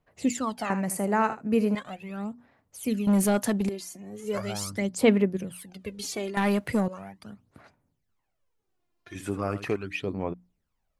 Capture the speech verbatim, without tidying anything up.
Şu şu otel mesela birini arıyor. C V'nizi atabilirsiniz ya da Aha. işte çeviri bürosu gibi bir şeyler yapıyorlardı. Bizde daha hiç öyle bir şey olmadı.